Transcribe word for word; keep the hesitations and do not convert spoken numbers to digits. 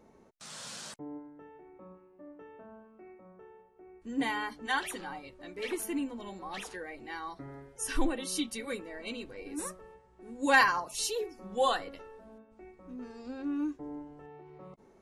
Nah, not tonight. I'm babysitting the little monster right now. So what is she doing there anyways? Mm-hmm. Wow, she would! Mm-hmm.